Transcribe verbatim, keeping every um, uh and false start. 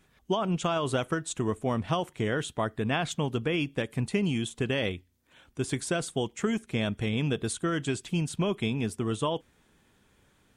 Lawton Child's efforts to reform health care sparked a national debate that continues today. The successful Truth campaign that discourages teen smoking is the result